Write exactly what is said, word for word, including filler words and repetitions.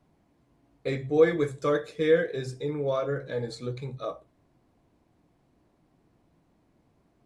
A boy with dark hair is in water and is looking up.